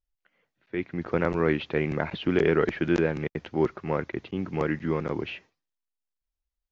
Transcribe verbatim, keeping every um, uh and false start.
فکر می کنم رایجترین محصول ارائه شده در نتورک مارکتینگ ماریجوانا باشه.